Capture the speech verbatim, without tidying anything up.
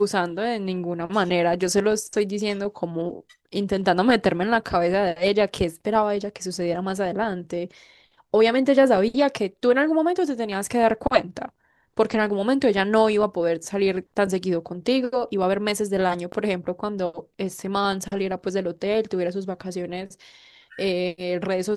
acusando de ninguna manera, yo se lo estoy diciendo como intentando meterme en la cabeza de ella, qué esperaba ella que sucediera más adelante. Obviamente ella sabía que tú en algún momento te tenías que dar cuenta, porque en algún momento ella no iba a poder salir tan seguido contigo, iba a haber meses del año, por ejemplo, cuando este man saliera pues del hotel, tuviera sus vacaciones, eh, en redes